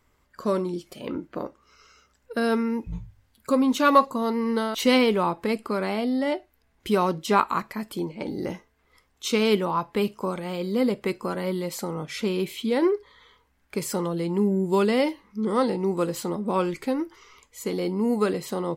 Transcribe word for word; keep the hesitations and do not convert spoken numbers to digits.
con il tempo. Um, cominciamo con cielo a pecorelle, pioggia a catinelle. Cielo a pecorelle, le pecorelle sono Schäfchen, che sono le nuvole, no? Le nuvole sono Wolken. Se le nuvole sono